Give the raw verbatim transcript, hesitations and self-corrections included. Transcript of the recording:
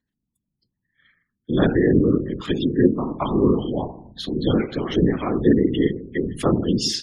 L'A D M est présidé par Arnaud Leroy, son directeur général délégué est Fabrice